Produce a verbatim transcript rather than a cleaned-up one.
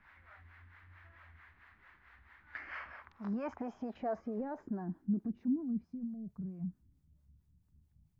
Если сейчас ясно, но почему мы все мокрые?